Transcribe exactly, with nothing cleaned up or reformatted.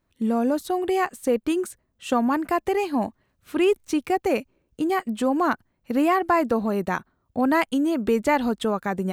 ᱞᱚᱞᱚᱥᱚᱝ ᱨᱮᱭᱟᱜ ᱥᱮᱴᱤᱝᱥ ᱥᱚᱢᱟᱱ ᱠᱟᱛᱮ ᱨᱮᱦᱚᱸ ᱯᱷᱨᱤᱡᱽ ᱪᱤᱠᱟᱹᱛᱮ ᱤᱧᱟᱹᱜ ᱡᱚᱢᱟᱜ ᱨᱮᱭᱟᱲ ᱵᱟᱭ ᱫᱚᱦᱚ ᱮᱫᱟ ᱚᱱᱟ ᱤᱧᱮ ᱵᱮᱡᱟᱨ ᱦᱚᱪᱚ ᱟᱠᱟᱫᱤᱧᱟᱹ ᱾